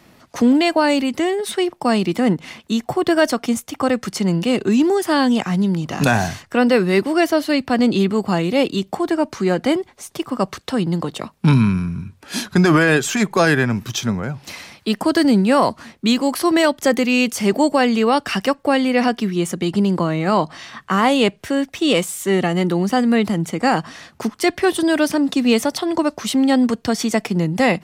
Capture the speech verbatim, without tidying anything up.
국내 과일이든 수입 과일이든 이 코드가 적힌 스티커를 붙이는 게 의무사항이 아닙니다. 네. 그런데 외국에서 수입하는 일부 과일에 이 코드가 부여된 스티커가 붙어 있는 거죠. 음, 근데 왜 수입 과일에는 붙이는 거예요? 이 코드는요, 미국 소매업자들이 재고 관리와 가격 관리를 하기 위해서 매기는 거예요. 아이에프피에스라는 농산물 단체가 국제 표준으로 삼기 위해서 천구백구십 년부터 시작했는데